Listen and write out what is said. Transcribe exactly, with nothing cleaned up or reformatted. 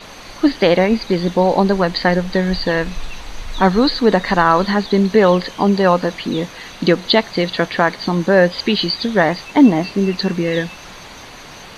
whose data is visible on the website of the reserve. A roost with a cutout has been built on the other pier, with the objective to attract some bird species to rest and nest in the Torbiero.